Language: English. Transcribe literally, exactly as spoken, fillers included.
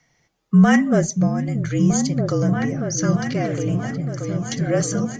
Munn was born and raised in Columbia, South Carolina, to Russell